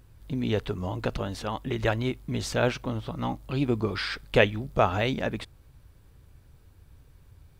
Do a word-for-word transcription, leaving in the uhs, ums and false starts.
immédiatement, en quatre-vingt-cinq, les derniers messages concernant rive gauche. Caillou, pareil, avec